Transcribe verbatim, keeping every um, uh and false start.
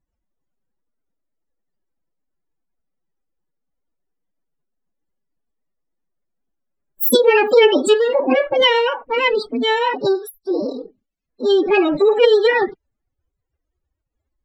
Y bueno, fíjate, yo tengo una cuñada, una de mis cuñadas, este, y bueno, tuvo que yo